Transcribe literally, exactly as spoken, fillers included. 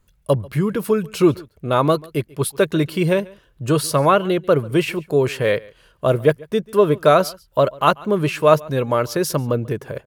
अ beautiful truth नामक एक पुस्तक लिखी है जो संवारने पर विश्वकोश है और व्यक्तित्व विकास और आत्मविश्वास निर्माण से संबंधित है।